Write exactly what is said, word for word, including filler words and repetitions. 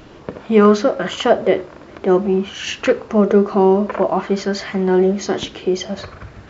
He also assured that there will be strict protocol for officers handling such cases